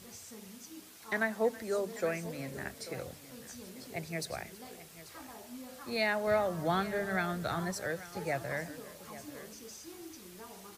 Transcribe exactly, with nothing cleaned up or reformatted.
And I hope you'll join me in that too. And here's why. Yeah, we're all wandering around on this earth together.